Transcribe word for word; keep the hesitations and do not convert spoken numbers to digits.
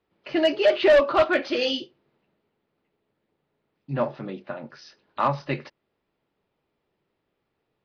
Can I get you a cup of tea? Not for me, thanks. I'll stick to